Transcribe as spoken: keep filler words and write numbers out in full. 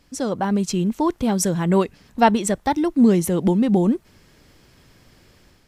giờ ba mươi chín phút theo giờ Hà Nội và bị dập tắt lúc mười giờ bốn mươi bốn.